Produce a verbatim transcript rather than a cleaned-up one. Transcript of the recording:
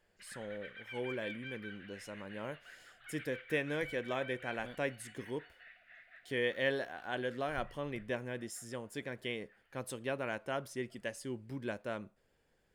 son rôle à lui, mais de, de sa manière. Tu sais, t'as Tenna qui a de l'air d'être à la ouais. tête du groupe, qu'elle elle a de l'air à prendre les dernières décisions. Tu sais, quand, quand tu regardes à la table, c'est elle qui est assise au bout de la table.